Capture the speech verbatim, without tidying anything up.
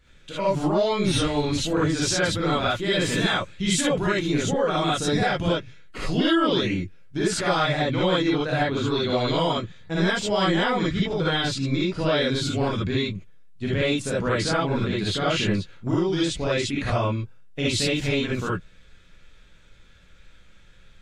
of wrong zones for his assessment of Afghanistan. Now, he's still breaking his word, I'm not saying that, but clearly this guy had no idea what the heck was really going on, and that's why now when people have been asking me, Clay, and this is one of the big debates that breaks out, one of the big discussions, will this place become a safe haven for